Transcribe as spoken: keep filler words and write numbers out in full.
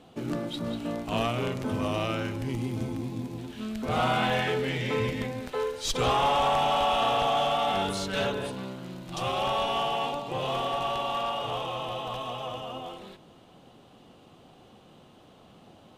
I'm climbing, climbing, star steps above.